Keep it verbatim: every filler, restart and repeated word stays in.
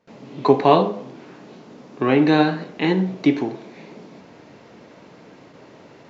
Gopal Ranga and Tipu